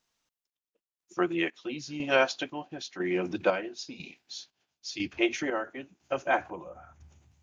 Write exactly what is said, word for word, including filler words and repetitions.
For the ecclesiastical history of the diocese, see Patriarchate of Aquila.